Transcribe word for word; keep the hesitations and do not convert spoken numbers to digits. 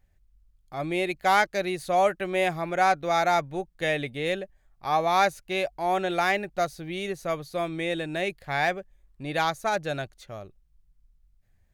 अमेरिकाक रिसॉर्टमे हमरा द्वारा बुक कयल गेल आवास के ऑनलाइन तस्वीर सबसँ मेल नहि खायब निराशाजनक छल।